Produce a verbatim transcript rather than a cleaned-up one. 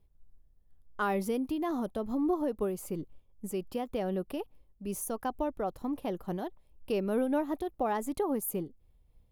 Argentina হতভম্ব হৈ পৰিছিল যেতিয়া তেওঁলোকে বিশ্বকাপৰ প্ৰথম খেলখনত কেমৰুনৰ হাতত পৰাজিত হৈছিল।